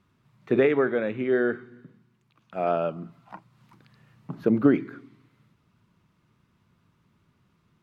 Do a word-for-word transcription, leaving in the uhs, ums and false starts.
Today we're going to hear um, some Greek.